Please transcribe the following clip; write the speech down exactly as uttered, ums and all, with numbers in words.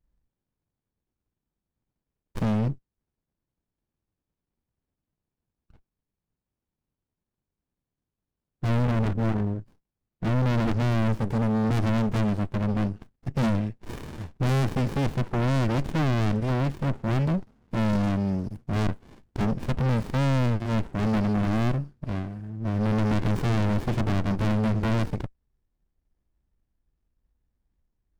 Mm. Ahora los jóvenes, ahora los jóvenes que tienen más de veinte años esperando. No, sí, sí, sí, fue, de hecho, el día de hoy estuve jugando, eh, a ver, yo comencé jugando en emulador, eh, no, no, no me cansé de decirlo para comprar unas ganas y